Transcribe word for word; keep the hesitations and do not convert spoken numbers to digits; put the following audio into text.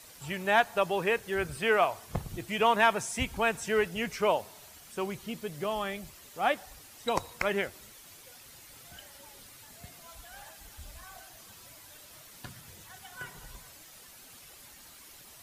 You net, double hit, you're at zero. If you don't have a sequence, you're at neutral. So we keep it going, right? Let's go, right here.